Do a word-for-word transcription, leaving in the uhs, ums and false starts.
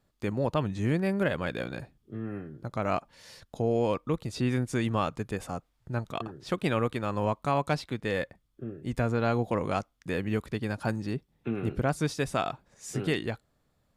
ってもう多分じゅうねんぐらい前だよね、うん、だからこうロキシーズンツー今出てさ、なんか初期のロキのあの若々しくていたずら心があって魅力的な感じにプラスしてさ、すげえや